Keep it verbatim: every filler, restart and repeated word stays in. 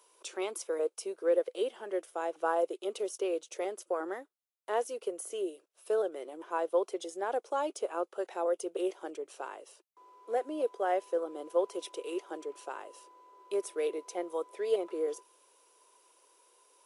Transfer it to grid of eight hundred five via the interstage transformer. As you can see, filament and high voltage is not applied to output power to eight hundred five. Let me apply filament voltage to eight hundred five. It's rated ten volt three amperes.